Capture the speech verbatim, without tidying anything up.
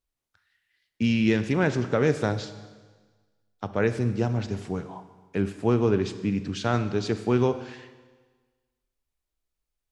Y encima de sus cabezas aparecen llamas de fuego, el fuego del Espíritu Santo, ese fuego